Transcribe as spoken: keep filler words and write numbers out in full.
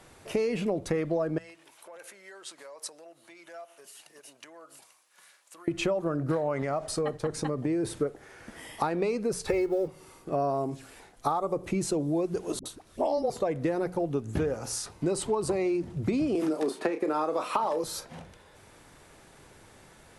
Occasional table I made quite a few years ago. It's a little beat up. It, it endured three children growing up, so it took some abuse. But I made this table um, out of a piece of wood that was almost identical to this. This was a beam that was taken out of a house